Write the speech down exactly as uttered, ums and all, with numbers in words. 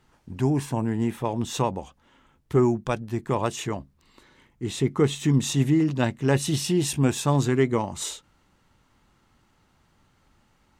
d'où son uniforme sobre, peu ou pas de décoration, et ses costumes civils d'un classicisme sans élégance.